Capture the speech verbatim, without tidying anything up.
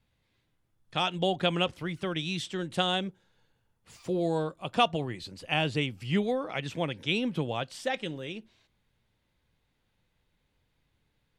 Cotton Bowl coming up, three thirty Eastern time, for a couple reasons. As a viewer, I just want a game to watch. Secondly,